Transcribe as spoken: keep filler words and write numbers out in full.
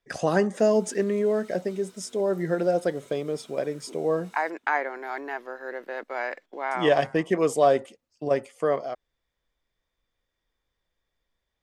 Kleinfeld's in New York, I think is the store. Have you heard of that? It's like a famous wedding store. I I don't know. I never heard of it, but wow. Yeah, I think it was like like from